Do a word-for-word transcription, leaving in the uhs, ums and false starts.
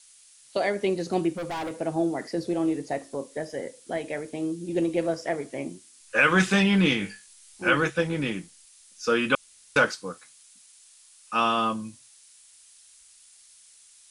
So everything just gonna be provided for the homework since we don't need a textbook. That's it. Like everything, you're gonna give us everything. Everything you need. Mm-hmm. Everything you need. So you don't need a textbook. Um,